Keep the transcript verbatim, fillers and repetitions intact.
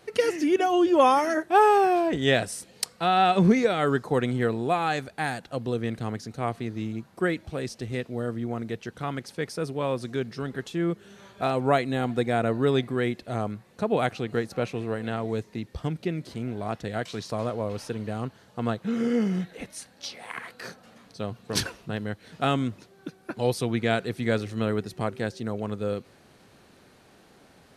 I guess you know who you are. Ah, yes. Uh, we are recording here live at Oblivion Comics and Coffee, the great place to hit wherever you want to get your comics fix, as well as a good drink or two. Uh, right now, they got a really great, um, couple actually great specials right now with the Pumpkin King Latte. I actually saw that while I was sitting down. I'm like, it's Jack. So, from Nightmare. Um, also, we got, if you guys are familiar with this podcast, you know, one of the